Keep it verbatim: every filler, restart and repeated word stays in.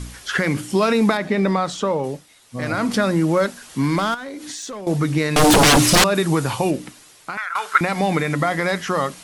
came flooding back into my soul. Wow. And I'm telling you what, my soul began to be flooded with hope. I had hope in that moment in the back of that truck.